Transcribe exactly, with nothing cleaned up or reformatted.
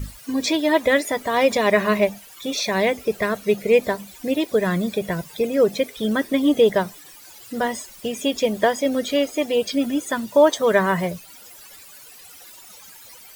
मुझे यह डर सताए जा रहा है कि शायद किताब विक्रेता मेरी पुरानी किताब के लिए उचित कीमत नहीं देगा। बस इसी चिंता से मुझे इसे बेचने में संकोच हो रहा है।